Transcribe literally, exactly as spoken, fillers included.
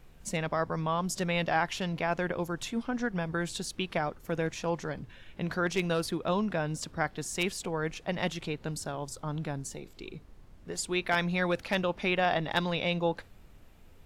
Santa Barbara Moms Demand Action gathered over two hundred members to speak out for their children, encouraging those who own guns to practice safe storage and educate themselves on gun safety. This week I'm here with Kendall Peta and Emily Engel.